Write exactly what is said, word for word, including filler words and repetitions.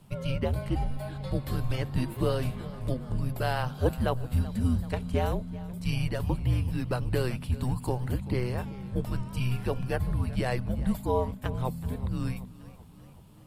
Chị đáng kính, một người mẹ tuyệt vời, một người ba hết lòng yêu thương các cháu. Chị đã mất đi người bạn đời khi tuổi còn rất trẻ. Một mình chị gồng gánh nuôi dạy bốn đứa con ăn học nên người.